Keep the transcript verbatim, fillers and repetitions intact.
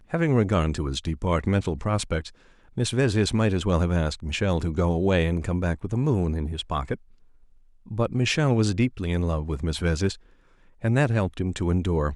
Having regard to his departmental prospects, Miss Vezius might as well have asked Michel to go away and come back with the moon in his pocket. But Michel was deeply in love with Miss Vezius, and that helped him to endure.